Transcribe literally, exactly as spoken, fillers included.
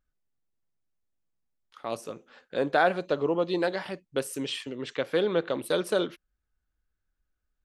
حصل. أنت عارف التجربة دي نجحت، بس مش مش كفيلم، كمسلسل